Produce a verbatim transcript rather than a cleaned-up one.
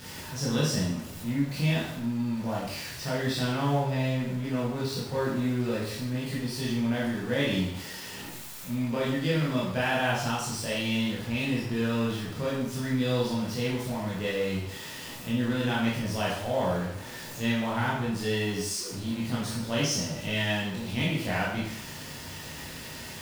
I said, listen, you can't mm, like tell your son, oh man, you know, we'll support you, like make your decision whenever you're ready. But you're giving him a badass house to stay in, you're paying his bills, you're putting three meals on the table for him a day, and you're really not making his life hard. Then what happens is he becomes complacent and handicapped.